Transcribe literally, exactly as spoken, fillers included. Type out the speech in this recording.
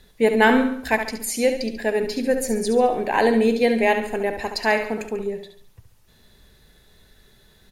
Vietnam praktiziert die präventive Zensur und alle Medien werden von der Partei kontrolliert.